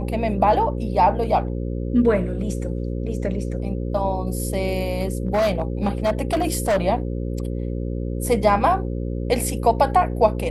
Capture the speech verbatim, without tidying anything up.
que me embalo y hablo y hablo. Bueno, listo, listo, listo. Entonces, bueno, imagínate que la historia se llama El psicópata cuáquero.